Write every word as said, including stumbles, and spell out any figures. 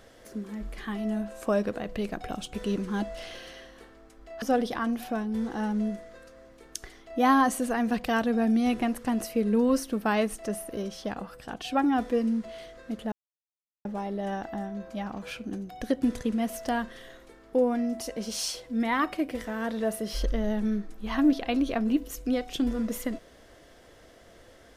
mal keine Folge bei Pilgerplausch gegeben hat. Wo soll ich anfangen? Ähm, ja, es ist einfach gerade bei mir ganz, ganz viel los. Du weißt, dass ich ja auch gerade schwanger bin. Mittlerweile ähm, ja auch schon im dritten Trimester. Und ich merke gerade, dass ich ähm, ja, mich eigentlich am liebsten jetzt schon so ein bisschen